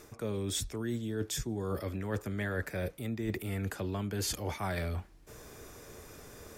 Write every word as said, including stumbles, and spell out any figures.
Broncos' three-year tour of North America ended in Columbus, Ohio.